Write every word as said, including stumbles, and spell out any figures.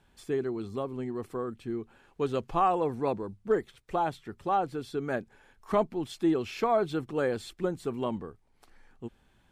Stater was lovingly referred to, was a pile of rubber, bricks, plaster, clods of cement, crumpled steel, shards of glass, splints of lumber.